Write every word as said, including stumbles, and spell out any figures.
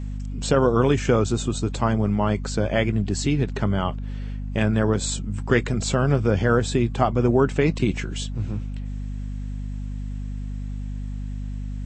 several early shows, this was the time when Mike's uh, Agony and Deceit had come out, and there was great concern of the heresy taught by the Word Faith teachers. Mm-hmm.